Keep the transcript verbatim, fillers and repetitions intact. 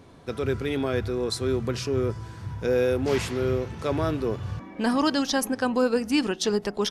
Которые принимают его в свою большую, мощную команду. Нагороди учасникам бойових дій вручили також